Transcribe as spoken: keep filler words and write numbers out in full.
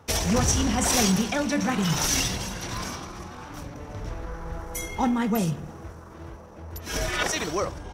Your team has slain the Elder Dragon. On my way. I'm saving the world.